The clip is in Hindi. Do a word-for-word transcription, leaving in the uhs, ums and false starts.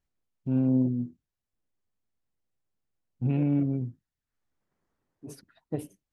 हम्म। हम्म। इस, इस,